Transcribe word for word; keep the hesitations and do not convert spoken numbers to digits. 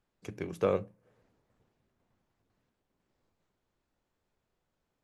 que te gustaban.